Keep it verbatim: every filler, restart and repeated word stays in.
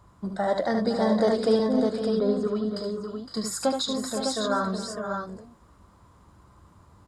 Pad and began dedicating a few days a week to sketching her surroundings.